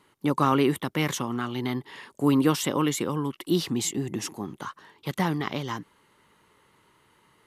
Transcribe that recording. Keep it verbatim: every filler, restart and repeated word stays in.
joka oli yhtä persoonallinen kuin jos se olisi ollut ihmisyhdyskunta ja täynnä elämää.